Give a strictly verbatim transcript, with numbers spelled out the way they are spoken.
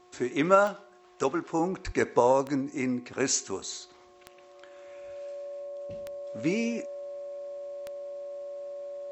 Für immer, Doppelpunkt, geborgen in Christus. Wie